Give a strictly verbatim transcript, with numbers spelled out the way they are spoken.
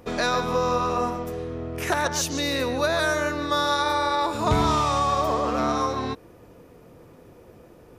Ever catch me wearing my